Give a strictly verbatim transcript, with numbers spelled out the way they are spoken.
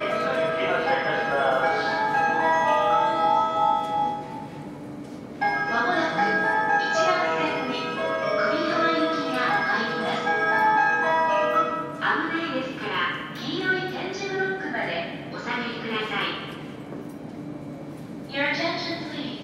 Your attention, please.